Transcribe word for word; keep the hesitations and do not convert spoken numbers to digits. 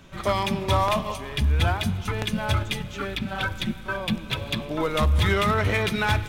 Congo, dreadlock, dread naughty, dread naughty Congo. Well, up your head, not